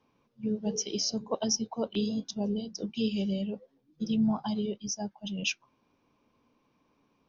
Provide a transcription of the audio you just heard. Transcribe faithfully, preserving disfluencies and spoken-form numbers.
yubatse isoko azi ko iyi toilette (ubwiherero) irimo ariyo izakoreshwa